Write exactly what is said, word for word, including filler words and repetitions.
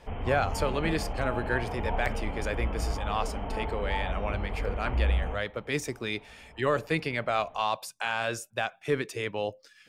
Yeah. So let me just kind of regurgitate that back to you because I think this is an awesome takeaway and I want to make sure that I'm getting it right. But basically, you're thinking about ops as that pivot table